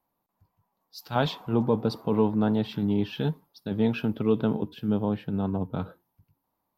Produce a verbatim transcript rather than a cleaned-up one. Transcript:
"Staś, lubo bez porównania silniejszy, z największym trudem utrzymywał się na nogach."